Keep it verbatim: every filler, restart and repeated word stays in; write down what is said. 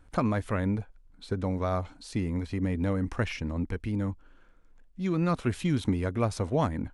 "Come, my friend," said Danglars, seeing that he made no impression on Peppino, "you will not refuse me a glass of wine."